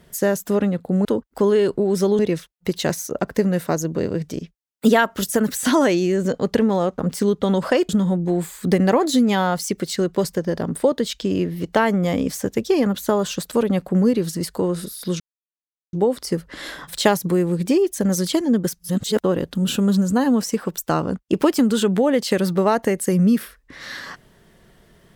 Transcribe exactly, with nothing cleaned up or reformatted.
це створення кумиту, коли у залужнів під час активної фази бойових дій. Я про це написала і отримала там цілу тонну хейту. Був день народження, всі почали постити там фоточки, вітання і все таке. Я написала, що створення кумирів з військовослужбовців в час бойових дій – це надзвичайно небезпечна історія, тому що ми ж не знаємо всіх обставин. І потім дуже боляче розбивати цей міф.